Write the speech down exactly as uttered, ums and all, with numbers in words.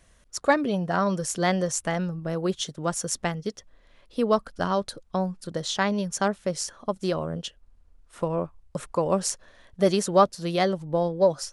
Scrambling down the slender stem by which it was suspended, he walked out onto the shining surface of the orange. For, of course, that is what the yellow ball was.